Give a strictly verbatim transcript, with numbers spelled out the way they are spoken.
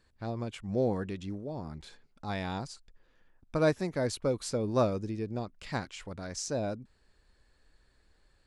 "How much more did you want?" I asked, but I think I spoke so low that he did not catch what I said.